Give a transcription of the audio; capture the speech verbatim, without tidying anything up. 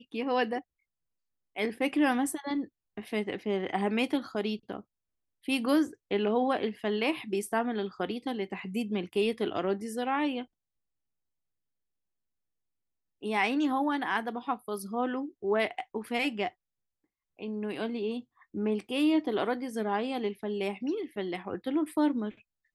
هو ده الفكرة مثلا في, في أهمية الخريطة. في جزء اللي هو الفلاح بيستعمل الخريطة لتحديد ملكية الأراضي الزراعية. يا عيني هو أنا قاعدة بحفظها له وأفاجأ إنه يقول لي إيه، ملكية الأراضي الزراعية للفلاح. مين الفلاح؟ قلت له الفارمر.